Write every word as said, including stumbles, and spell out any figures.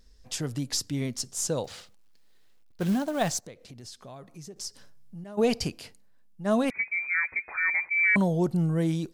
nature of the experience itself. But another aspect he described is it's noetic. Noetic, non-ordinary